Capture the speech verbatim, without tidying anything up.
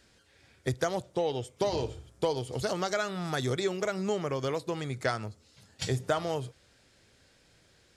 estamos todos, todos, todos, o sea, una gran mayoría, un gran número de los dominicanos, estamos